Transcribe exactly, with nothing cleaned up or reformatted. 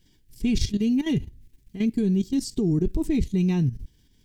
Fislinger. En kunne ikke stole på fislingen.